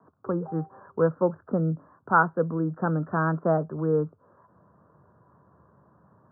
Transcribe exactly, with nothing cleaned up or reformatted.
places where folks can possibly come in contact with